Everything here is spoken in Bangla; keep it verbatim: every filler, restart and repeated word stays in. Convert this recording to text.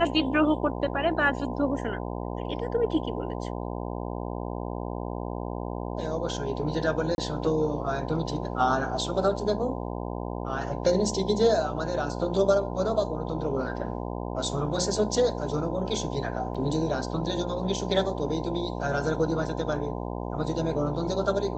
বিদ্রোহ করতে পারে বা যুদ্ধ ঘোষণা, এটা তুমি ঠিকই বলেছো। হ্যাঁ, অবশ্যই তুমি যেটা বললে সেটা তো আহ, একদমই ঠিক। আর আসল কথা হচ্ছে দেখো, আর একটা জিনিস ঠিকই যে আমাদের রাজতন্ত্র বলো বলো বা গণতন্ত্র বলো না কেন, আর সর্বশেষ হচ্ছে জনগণকে সুখী রাখা। তুমি যদি রাজতন্ত্রে জনগণকে সুখী রাখো তবেই তুমি আহ, রাজার গদি বাঁচাতে পারবে। আবার যদি আমি গণতন্ত্রের কথা বলি,